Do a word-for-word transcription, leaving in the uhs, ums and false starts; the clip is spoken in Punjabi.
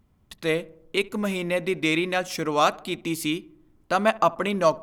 'ਤੇ ਇੱਕ ਮਹੀਨੇ ਦੀ ਦੇਰੀ ਨਾਲ ਸ਼ੁਰੂਆਤ ਕੀਤੀ ਸੀ ਤਾਂ ਮੈਂ ਆਪਣੀ ਨੌਕਰੀ